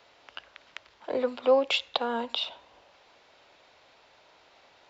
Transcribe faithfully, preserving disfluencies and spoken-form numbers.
люблю читать